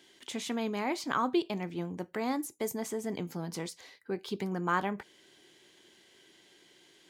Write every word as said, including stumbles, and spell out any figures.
Patricia May Merritt, and I'll be interviewing the brands, businesses, and influencers who are keeping the modern